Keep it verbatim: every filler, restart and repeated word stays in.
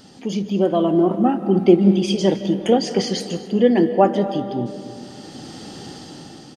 La dispositiva de la norma conté vint-i-sis articles que s'estructuren en quatre títols.